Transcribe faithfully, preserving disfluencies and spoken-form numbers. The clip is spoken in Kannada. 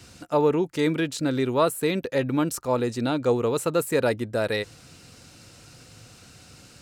ಅವರು ಕೇಂಬ್ರಿಡ್ಜ್ನಲ್ಲಿರುವ ಸೇಂಟ್ ಎಡ್ಮಂಡ್ಸ್ ಕಾಲೇಜಿನ ಗೌರವ ಸದಸ್ಯರಾಗಿದ್ದಾರೆ.